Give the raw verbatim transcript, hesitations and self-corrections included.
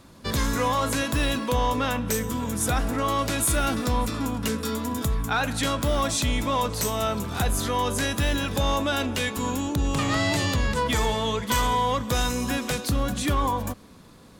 راز دل با من بگو، صحرا به صحرا کو بگو، هر جا باشی با تو هم از راز دل با من بگو. یار یار بنده به تو جان